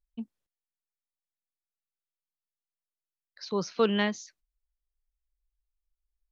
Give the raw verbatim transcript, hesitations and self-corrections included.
Resourcefulness.